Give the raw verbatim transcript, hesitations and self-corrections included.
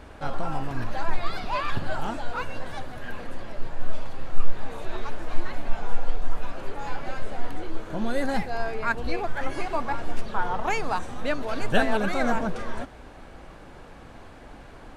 Ah, toma, mamá. ¿Ah? ¿Cómo dice? Aquí porque nos fuimos para arriba, bien bonito. Démosle entonces, pues.